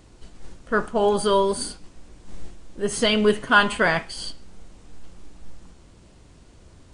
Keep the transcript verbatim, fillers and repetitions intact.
proposals, the same with contracts.